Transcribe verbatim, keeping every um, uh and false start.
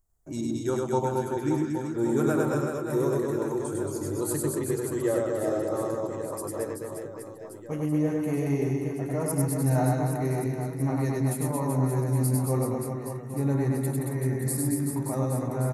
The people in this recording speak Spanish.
Y yo, yo me fui feliz, pero yo la verdad creo que no lo soy así. No sé qué opinas tú ya, ya, Oye, mira que acabas de mencionar algo que me había dicho, o me había dicho el psicólogo. Yo le había dicho que, que estoy muy preocupado, la verdad.